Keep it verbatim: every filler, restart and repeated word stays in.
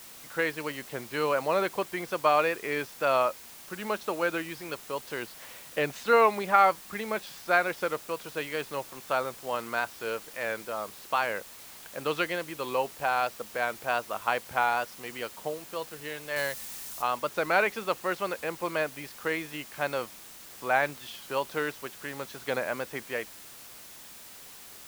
crazy what you can do. And one of the cool things about it is the pretty much the way they're using the filters. In Serum, we have pretty much a standard set of filters that you guys know from Silent One, Massive, and um, Spire. And those are going to be the low pass, the band pass, the high pass, maybe a cone filter here and there. Um, but Cymatics is the first one to implement these crazy kind of flange filters, which pretty much is going to imitate the